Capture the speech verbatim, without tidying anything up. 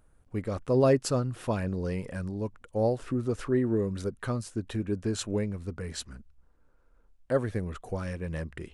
We got the lights on finally and looked all through the three rooms that constituted this wing of the basement. Everything was quiet and empty.